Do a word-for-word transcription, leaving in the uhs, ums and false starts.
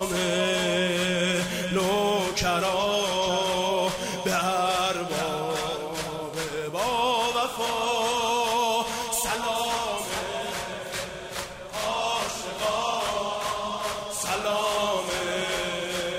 نوکرا به ارباب با وفا سلام عاشقان سلام